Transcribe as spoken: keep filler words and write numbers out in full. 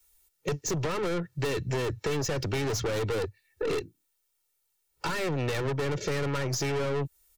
it's a bummer that, that things have to be this way, but it, I have never been a fan of Mike Zero.